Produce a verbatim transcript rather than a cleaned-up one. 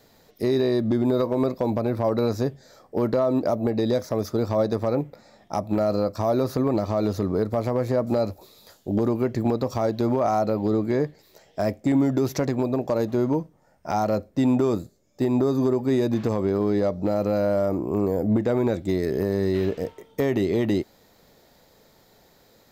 এই বিভিন্ন রকমের কোম্পানির পাউডার আছে, ওইটা আপনি ডেইলি এক চামচ করে খাওয়াইতে পারেন। আপনার খাওয়াইলেও চলবে, না খাওয়াইলেও চলবে। এর পাশাপাশি আপনার গরুকে ঠিকমতো খাওয়াইতে হইব, আর গরুকে কৃমির ডোজটা ঠিক মতন করাইতে হইব। আর তিন ডোজ তিন ডোজ গরুকে ইয়ে দিতে হবে, ওই আপনার ভিটামিন আর কি, এডি এডি